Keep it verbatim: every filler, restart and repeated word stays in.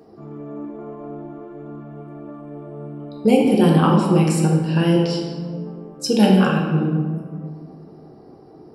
Lenke deine Aufmerksamkeit zu deiner Atmung.